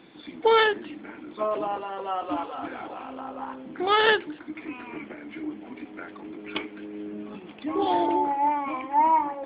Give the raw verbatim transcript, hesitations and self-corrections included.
What? La la la la la la la la la. What? Whoa.